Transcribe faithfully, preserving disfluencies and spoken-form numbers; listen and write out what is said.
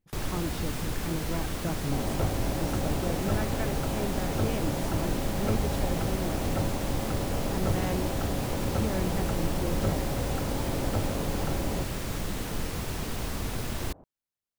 conscious and kind of wrapped up in it. And then I kind of came back in, so I made the choice anyway. And then here in heaven with